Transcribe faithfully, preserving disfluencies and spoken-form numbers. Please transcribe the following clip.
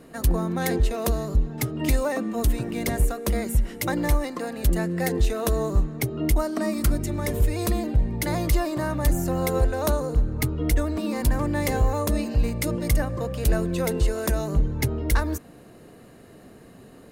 Na kwa macho kiwepo vingi na sokesi, mana wendo nitakacho. Wallahi you got my feeling, na enjoy na my solo. Dunia naona ya wawili, tupitapo kila uchochoro.